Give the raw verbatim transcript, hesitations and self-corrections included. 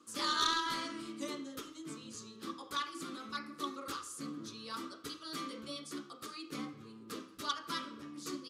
Time and the living's easy. Our bodies on a microphone for us and G. All the people in the dance agree that we were qualified to represent the